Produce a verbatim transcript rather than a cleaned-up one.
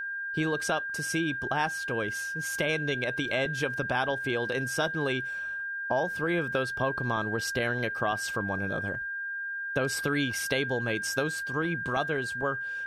He looks up to see Blastoise standing at the edge of the battlefield, and suddenly, all three of those Pokemon were staring across from one another. Those three stablemates, those three brothers were